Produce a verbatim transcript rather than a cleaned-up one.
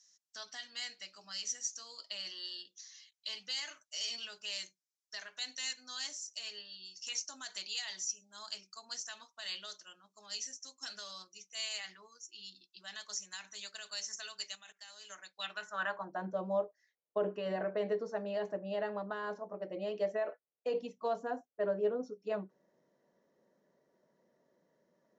Totalmente, como dices tú, el, el ver en lo que de repente no es el gesto material, sino el cómo estamos para el otro, ¿no? Como dices tú, cuando diste a luz y, y van a cocinarte, yo creo que eso es algo que te ha marcado y lo recuerdas ahora con tanto amor, porque de repente tus amigas también eran mamás o porque tenían que hacer X cosas, pero dieron su tiempo.